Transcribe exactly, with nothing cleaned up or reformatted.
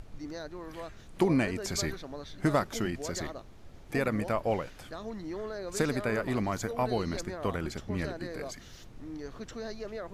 Tunne itsesi, hyväksy itsesi, tiedä mitä olet. Selvitä ja ilmaise avoimesti todelliset mielipiteesi.